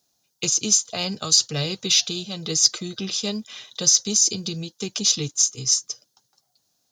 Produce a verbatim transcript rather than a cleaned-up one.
Es ist ein aus Blei bestehendes Kügelchen, das bis in die Mitte geschlitzt ist.